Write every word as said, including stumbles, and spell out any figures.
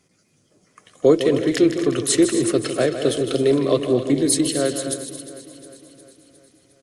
Heute entwickelt, produziert und vertreibt das Unternehmen automobile Sicherheitssysteme.